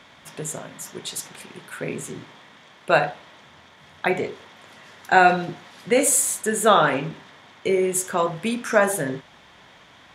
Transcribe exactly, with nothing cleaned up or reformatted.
designs, which is completely crazy, but I did. Um, this design is called Be Present.